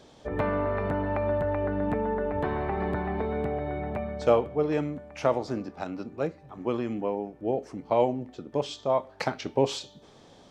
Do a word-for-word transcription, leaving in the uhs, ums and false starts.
So William travels independently, and William will walk from home to the bus stop, catch a bus